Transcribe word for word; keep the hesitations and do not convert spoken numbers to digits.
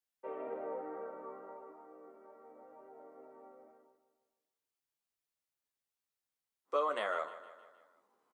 Bow and arrow.